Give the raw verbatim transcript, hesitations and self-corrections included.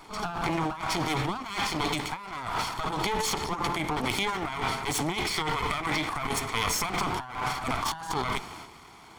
in your action, there's one action that you can have that will give support to people in the here and now, is make sure that energy credits play a central part in a cost of living